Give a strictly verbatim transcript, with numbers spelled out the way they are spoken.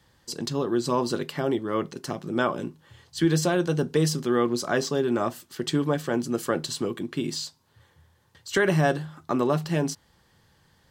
until it resolves at a county road at the top of the mountain, so we decided that the base of the road was isolated enough for two of my friends in the front to smoke in peace. Straight ahead, on the left-hand